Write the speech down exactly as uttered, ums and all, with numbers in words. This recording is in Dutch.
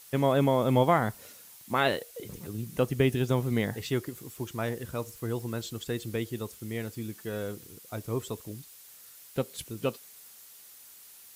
helemaal, helemaal, helemaal waar. Maar ik denk ook niet dat hij beter is dan Vermeer. Ik zie ook, volgens mij geldt het voor heel veel mensen nog steeds een beetje dat Vermeer natuurlijk uh, uit de hoofdstad komt. Dat, dat